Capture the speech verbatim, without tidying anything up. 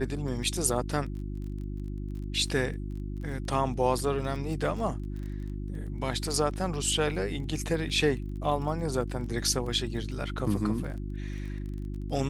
edilmemişti. Zaten işte e, tamam boğazlar önemliydi ama e, başta zaten Rusya ile İngiltere şey Almanya zaten direkt savaşa girdiler kafa Hı hı. kafaya. Ondan